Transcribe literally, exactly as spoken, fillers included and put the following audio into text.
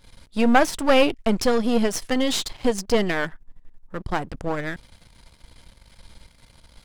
"You must wait until he has finished his dinner," replied the porter.